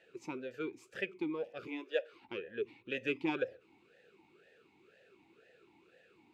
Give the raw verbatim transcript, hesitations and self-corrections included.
Ça ne veut strictement rien dire. Les décales